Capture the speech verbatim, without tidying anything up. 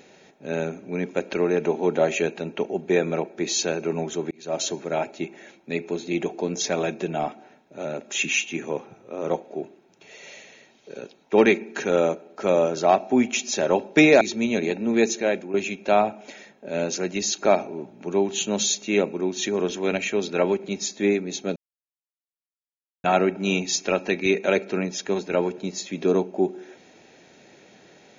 Unipetrol je dohoda, že tento objem ropy se do nouzových zásob vrátí nejpozději do konce ledna příštího roku. Tolik k zápůjčce ropy. A zmínil jednu věc, která je důležitá z hlediska budoucnosti a budoucího rozvoje našeho zdravotnictví. My jsme národní strategii elektronického zdravotnictví do roku